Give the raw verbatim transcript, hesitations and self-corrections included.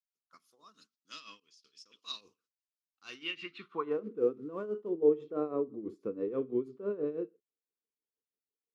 Cafona? Não, isso em São Paulo. Aí a gente foi andando, não era tão longe da Augusta, né, e Augusta é